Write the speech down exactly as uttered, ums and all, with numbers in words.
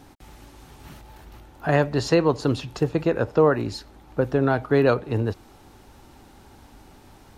I have disabled some certificate authorities, but they're not grayed out in this.